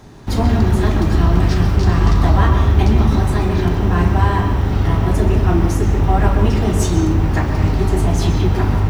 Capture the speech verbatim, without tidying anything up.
ช่วงธรรมชาติของเขานะคะคุณบาสแต่ว่าอันนี้ขอเข้าใจนะคะคุณบาสว่าเราก็จะมีความรู้สึกเพราะเราก็ไม่เคยชินกับการที่จะใช้ชีวิตอยู่กับ